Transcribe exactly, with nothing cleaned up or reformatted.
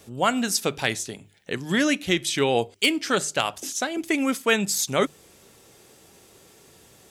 Wonders for pasting. It really keeps your interest up. Same thing with when snow